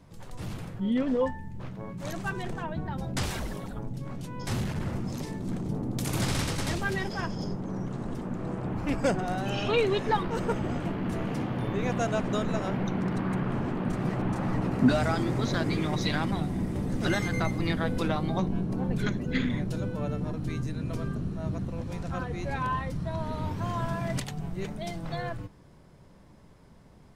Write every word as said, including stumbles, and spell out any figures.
Iyo, no? Meron pa, meron pa. Wait lang. Meron pa, meron pa. Uy, wait lang. Ingat anak, doon lang ah. Garaan nyo po sa atin nyo ko sinama. Wala, natapon yung rifle mo ko. Ingat alam, baka naka-R P G na naman. Nakakatropa yung naka-R P G. I try so hard.